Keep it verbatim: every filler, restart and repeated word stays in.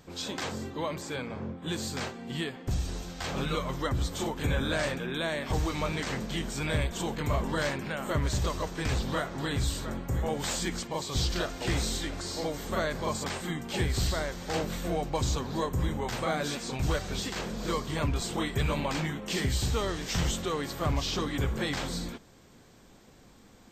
Cheeks, what I'm saying now, listen, yeah. A lot of rappers talking a line, a line. I with my nigga gigs and I ain't talking about rain. Fam is stuck up in his rap race. oh six bus a strap case, oh five bus a food case, oh four bus a robbery with violence and weapons. Doggy, I'm just waiting on my new case. True stories, fam, I'll show you the papers.